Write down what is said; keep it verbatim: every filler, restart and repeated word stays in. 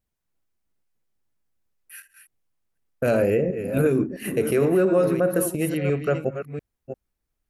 Ah, é? Eu- é que eu, eu gosto de batatinha de vinho para comprar muito.